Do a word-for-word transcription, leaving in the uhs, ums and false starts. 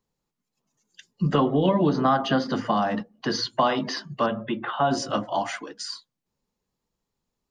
The war was not justified despite but because of Auschwitz.